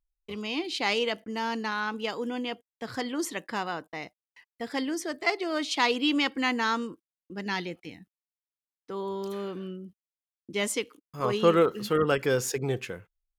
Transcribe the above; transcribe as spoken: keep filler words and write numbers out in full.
میں شاعر اپنا نام یا انہوں نے اپ- تخلص رکھا ہوا ہوتا ہے. تخلص ہوتا ہے جو شاعری میں اپنا نام بنا لیتے ہیں. تو م، جیسے ہاں، کوئی sort of sort of like a signature.